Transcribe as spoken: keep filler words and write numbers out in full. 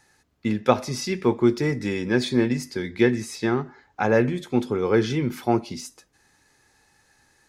Il participe aux côtés des nationalistes galiciens à la lutte contre le régime franquiste.